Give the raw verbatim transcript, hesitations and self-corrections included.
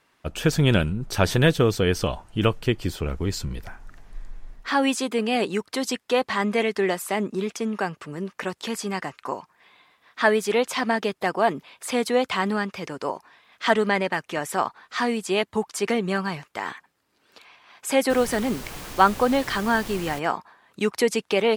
최승희는 자신의 저서에서 이렇게 기술하고 있습니다. 하위지 등의 육조직계 반대를 둘러싼 일진광풍은 그렇게 지나갔고 하위지를 참하겠다고 한 세조의 단호한 태도도 하루 만에 바뀌어서 하위지의 복직을 명하였다. 세조로서는 왕권을 강화하기 위하여 육조직계를